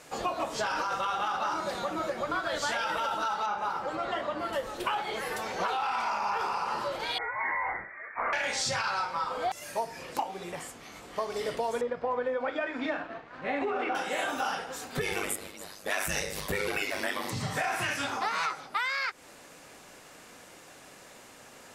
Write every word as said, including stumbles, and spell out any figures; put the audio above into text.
Oh, Paulina, Paulina, Paulina, Paulina, why are you here? Who are you? Speak to me. That's it. Speak to me, your neighbor. That's it.